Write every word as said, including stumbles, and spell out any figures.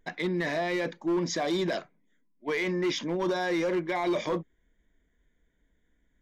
النهاية تكون سعيدة وإن شنودة يرجع لحضن